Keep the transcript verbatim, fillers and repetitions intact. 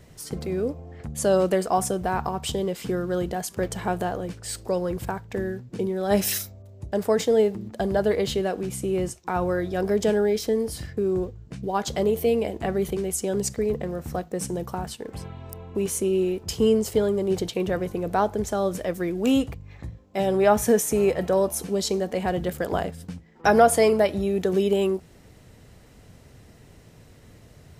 to do. So there's also that option if you're really desperate to have that like scrolling factor in your life. Unfortunately, another issue that we see is our younger generations who watch anything and everything they see on the screen and reflect this in their classrooms. We see teens feeling the need to change everything about themselves every week, and we also see adults wishing that they had a different life. I'm not saying that you deleting